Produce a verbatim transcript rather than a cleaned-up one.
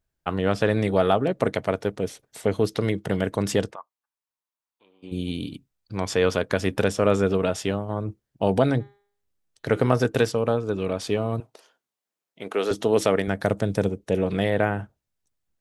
A mí va a ser inigualable porque aparte pues fue justo mi primer concierto y no sé, o sea, casi tres horas de duración, o bueno, creo que más de tres horas de duración. Incluso estuvo Sabrina Carpenter de telonera.